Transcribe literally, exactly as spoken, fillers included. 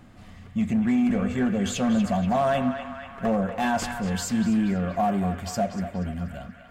You can read or hear their sermons online, or ask for a C D or audio cassette recording of them.